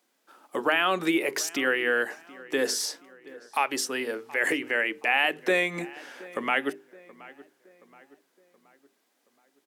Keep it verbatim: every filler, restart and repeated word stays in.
Around the exterior, this obviously a very, very bad thing for migratory